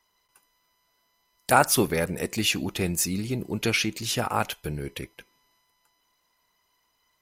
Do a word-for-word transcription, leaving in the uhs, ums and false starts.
Dazu werden etliche Utensilien unterschiedlicher Art benötigt.